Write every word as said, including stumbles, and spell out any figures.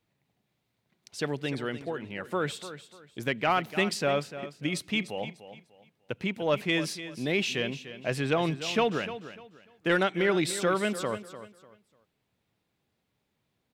Several things are important here. First is that God thinks of these people, the people of his nation, as his own children. They're not merely servants or